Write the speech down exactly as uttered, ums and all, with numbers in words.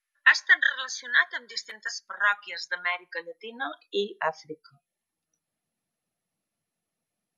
Ha estat relacionat amb distintes parròquies d'Amèrica Llatina i Àfrica.